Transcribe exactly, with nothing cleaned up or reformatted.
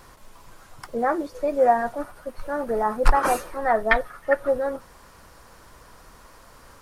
L'industrie de la construction et de la réparation navale représente